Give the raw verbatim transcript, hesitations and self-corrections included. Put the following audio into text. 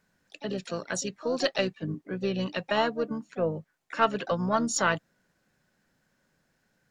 a little as he pulled it open, revealing a bare wooden floor covered on one side